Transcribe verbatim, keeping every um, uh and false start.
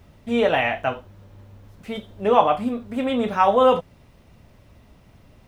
พี่แหละแต่พี่นึกออกว่าพี่พี่ไม่มี power